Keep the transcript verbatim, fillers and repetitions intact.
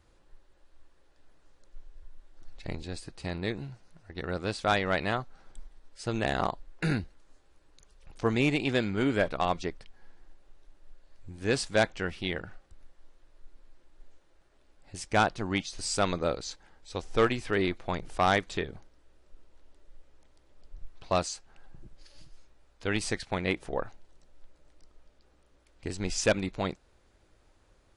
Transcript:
Change this to ten Newton, or get rid of this value right now. So now, for me to even move that object, this vector here has got to reach the sum of those. So thirty-three point five two plus thirty-six point eight four gives me seventy point